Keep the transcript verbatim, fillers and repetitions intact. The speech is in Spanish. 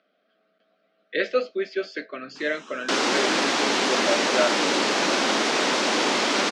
Estos juicios se conocieron con el nombre de "juicios por la verdad".